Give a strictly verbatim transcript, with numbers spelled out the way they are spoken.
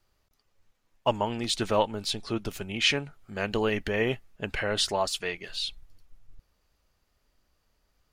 Among these developments include the Venetian, Mandalay Bay, and Paris Las Vegas.